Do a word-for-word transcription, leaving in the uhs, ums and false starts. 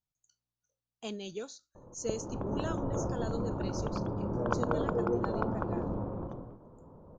En ellos, se estipula un escalado de precios en función de la cantidad encargada.